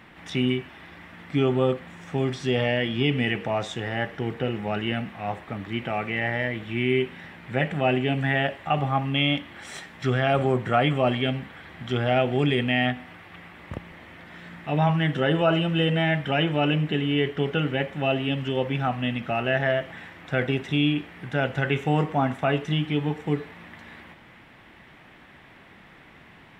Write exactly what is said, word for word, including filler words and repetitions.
Three cubic foot जो है ये मेरे पास जो है टोटल वॉल्यूम ऑफ कंक्रीट आ गया है। ये वेट वॉल्यूम है। अब हमने जो है वो ड्राई वॉल्यूम जो है वो लेना है। अब हमने ड्राई वॉल्यूम लेना है। ड्राई वॉल्यूम के लिए टोटल वेट वॉल्यूम जो अभी हमने निकाला है thirty three thirty four point five three cubic foot